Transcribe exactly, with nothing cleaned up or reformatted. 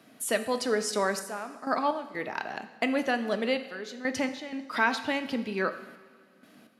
Simple to restore some or all of your data. And with unlimited version retention, CrashPlan can be your